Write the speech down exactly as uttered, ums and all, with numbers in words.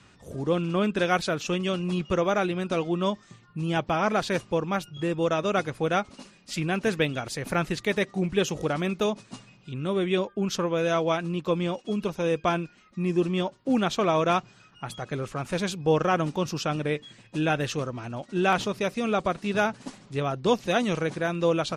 Juró no entregarse al sueño ni probar alimento alguno, ni apagar la sed por más devoradora que fuera, sin antes vengarse. Francisquete cumplió su juramento y no bebió un sorbo de agua, ni comió un trozo de pan, ni durmió una sola hora, hasta que los franceses borraron con su sangre la de su hermano. La asociación La Partida lleva doce años recreando las